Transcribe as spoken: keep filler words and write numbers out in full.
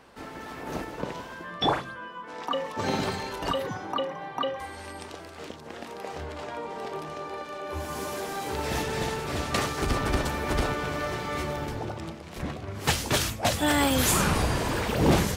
Surprise!